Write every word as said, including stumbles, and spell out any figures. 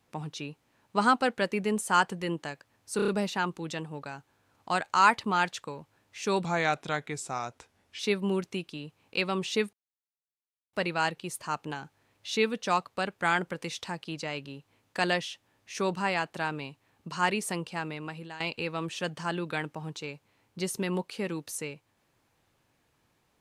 पहुंची। वहां पर प्रतिदिन सात दिन तक सुबह शाम पूजन होगा और आठ मार्च को शोभा यात्रा के साथ शिव मूर्ति की एवं शिव परिवार की स्थापना शिव चौक पर प्राण प्रतिष्ठा की जाएगी। कलश शोभा यात्रा में भारी संख्या में महिलाएं एवं श्रद्धालु गण पहुंचे, जिसमें मुख्य रूप से